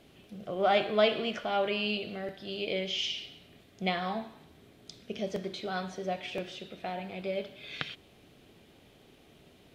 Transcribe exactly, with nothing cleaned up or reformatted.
light, lightly cloudy, murky-ish now because of the two ounces extra of super fatting I did.